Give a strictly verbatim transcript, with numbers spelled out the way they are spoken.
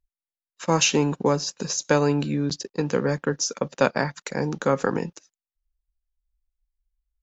Fashing was the spelling used in the records of the Afghan government.